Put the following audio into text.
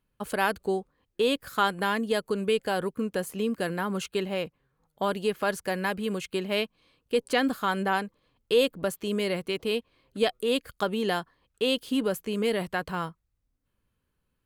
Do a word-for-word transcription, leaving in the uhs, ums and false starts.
افراد کو ایک خاندان یا کنبے کا رکن تسلیم کرنا مشکل ہے اور یہ فرض کرنا بھی مشکل ہے کہ چند خاندان ایک بستی میں رہتے تھے یا ایک قبیلہ ایک ہی بستی میں رہتا تھا۔